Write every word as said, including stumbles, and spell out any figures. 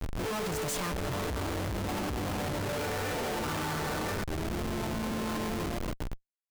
What is this happening?